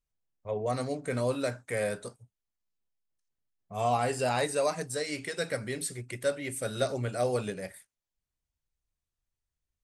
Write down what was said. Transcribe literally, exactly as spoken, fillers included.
هو انا ممكن اقول لك اه ط- آه، عايزه عايزه واحد زي كده كان بيمسك الكتاب يفلقه من الاول للاخر.